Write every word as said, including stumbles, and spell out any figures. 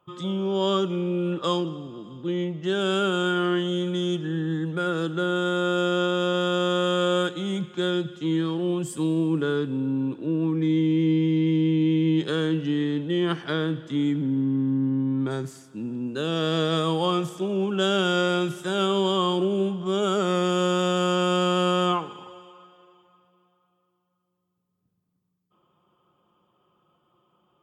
وَالْأَرْضِ جَاعِلِ الْمَلَائِكَةِ رُسُلًا أُولِي أَجْنِحَةٍ مَّثْنَىٰ وَثُلَاثَ وَرُبَاعَ ۚ